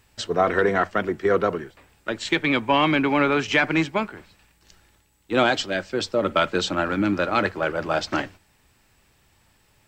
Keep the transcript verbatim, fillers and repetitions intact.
without hurting our friendly P O Ws. Like skipping a bomb into one of those Japanese bunkers. You know, actually, I first thought about this when I remembered that article I read last night.